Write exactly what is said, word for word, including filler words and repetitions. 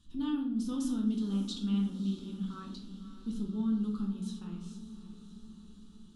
Panarin was also a middle-aged man of medium height, with a worn look on his face.